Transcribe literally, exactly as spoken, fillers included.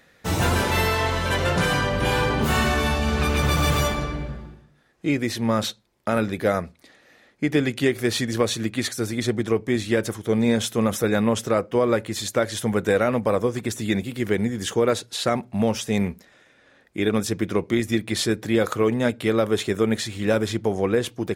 Η είδηση μας αναλυτικά. Η τελική έκθεση της Βασιλικής Εξεταστικής Επιτροπής για τις αυτοκτονίες στον Αυστραλιανό στρατό αλλά και στις τάξεις των βετεράνων παραδόθηκε στη Γενική Κυβερνήτη της χώρας Σαμ Μόστιν. Η έρευνα της Επιτροπής διήρκησε τρία χρόνια και έλαβε σχεδόν έξι χιλιάδες υποβολές που